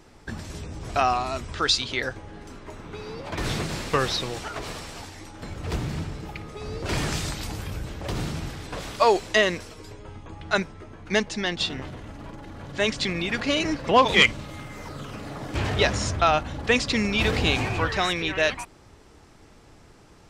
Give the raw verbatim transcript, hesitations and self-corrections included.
Uh, Percy here. Percival. Oh, and I meant to mention, thanks to Nidoking. Cloaking. Oh, yes. Uh, thanks to Nidoking for telling me that